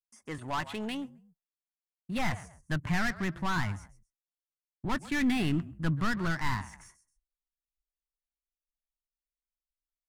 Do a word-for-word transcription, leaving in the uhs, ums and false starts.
is watching me? Yes, the parrot replies. What's your name? The burglar asks.